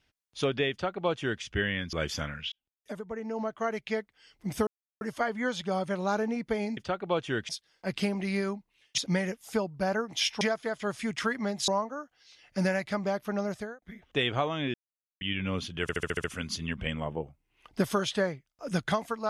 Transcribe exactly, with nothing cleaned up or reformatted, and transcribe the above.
So, Dave, talk about your experience at Life Centers. Everybody knew my karate kick from thirty-five years ago. I've had a lot of knee pain. Talk about your experience. I came to you, made it feel better. Jeff, after a few treatments, stronger, and then I come back for another therapy. Dave, how long did you notice a difference in your pain level? The first day. The comfort level